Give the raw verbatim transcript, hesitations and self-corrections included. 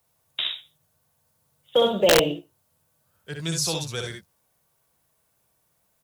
Salisbury. It means Salisbury.